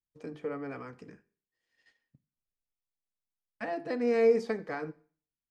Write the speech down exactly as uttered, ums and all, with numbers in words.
Enchúlame la máquina. Eh, tenía ahí su encanto.